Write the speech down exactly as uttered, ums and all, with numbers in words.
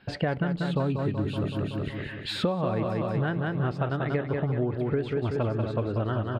کردن سایت دوستان. سایت من من مثلا اگر بخوام وردپرس رو مثلا مثال بزنم،